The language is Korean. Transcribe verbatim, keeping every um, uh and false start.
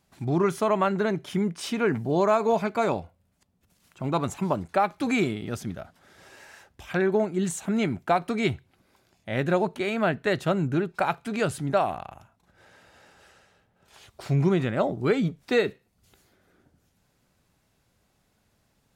물을 썰어 만드는 김치를 뭐라고 할까요? 정답은 삼 번 깍두기였습니다. 팔공일삼 님 깍두기. 애들하고 게임할 때 전 늘 깍두기였습니다. 궁금해지네요. 왜 이때